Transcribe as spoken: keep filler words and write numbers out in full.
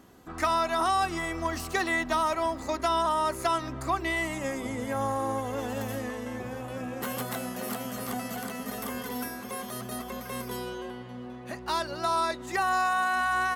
کارهای مشکلی دارم خدا آسان کنی. الله جان